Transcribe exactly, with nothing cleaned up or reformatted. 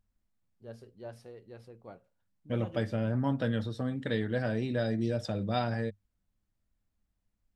Ya sé, ya sé, ya sé cuál. Pero los Bueno, paisajes montañosos son increíbles ahí, la vida salvaje.